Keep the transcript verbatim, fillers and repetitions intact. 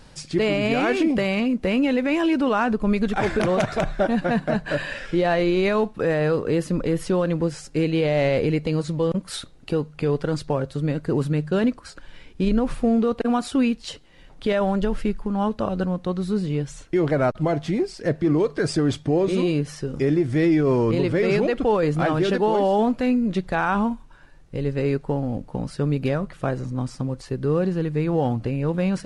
Esse tipo tem, de viagem? Tem, tem. Ele vem ali do lado comigo de copiloto. E aí, eu, eu, esse, esse ônibus, ele, é, ele tem os bancos que eu, que eu transporto, os, me, os mecânicos, e no fundo eu tenho uma suíte, que é onde eu fico no autódromo todos os dias. E o Renato Martins é piloto, é seu esposo. Isso. Ele veio... Ele veio, veio junto? depois, não, ah, ele, ele chegou depois? ontem de carro. Ele veio com, com o seu Miguel, que faz os nossos amortecedores, ele veio ontem. Eu venho